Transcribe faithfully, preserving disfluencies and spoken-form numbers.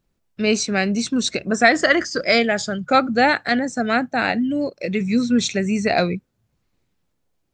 ماشي، ما عنديش مشكلة، بس عايز اسألك سؤال عشان كاك ده انا سمعت عنه ريفيوز مش لذيذة قوي.